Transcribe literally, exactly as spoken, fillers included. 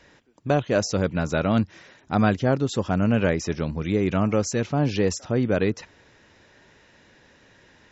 برخی از صاحب نظران عملکرد و سخنان رئیس جمهوری ایران را صرفاً ژست‌هایی برای